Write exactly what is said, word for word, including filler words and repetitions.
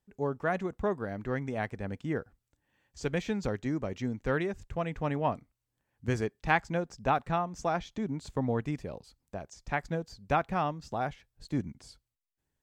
or graduate program during the academic year. Submissions are due by June thirtieth, twenty twenty-one. Visit taxnotes.com slash students for more details. That's taxnotes.com slash students.